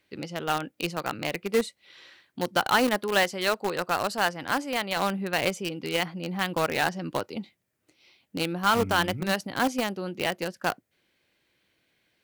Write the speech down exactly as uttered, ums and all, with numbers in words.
kehittymisellä on isokan merkitys. Mutta aina tulee se joku, joka osaa sen asian ja on hyvä esiintyjä, niin hän korjaa sen potin. Niin me halutaan, mm-hmm. että myös ne asiantuntijat, jotka